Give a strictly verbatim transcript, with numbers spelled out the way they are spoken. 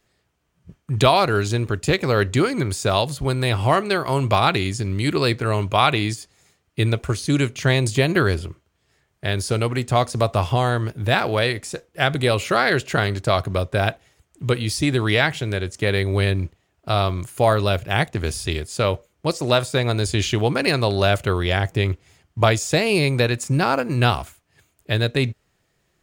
daughters in particular are doing themselves when they harm their own bodies and mutilate their own bodies in the pursuit of transgenderism. And so nobody talks about the harm that way, except Abigail Shrier's trying to talk about that. But you see the reaction that it's getting when um, far-left activists see it. So what's the left saying on this issue? Well, many on the left are reacting by saying that it's not enough and that they